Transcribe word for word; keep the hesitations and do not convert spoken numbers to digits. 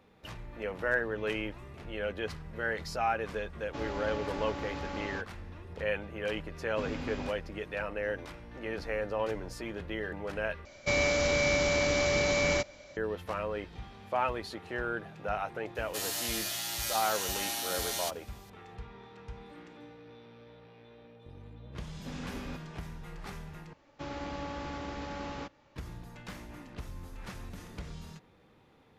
You know, very relieved, you know, just very excited that, that we were able to locate the deer. And, you know, you could tell that he couldn't wait to get down there and get his hands on him and see the deer. And when that deer was finally, finally secured, that, I think that was a huge sigh of relief for everybody.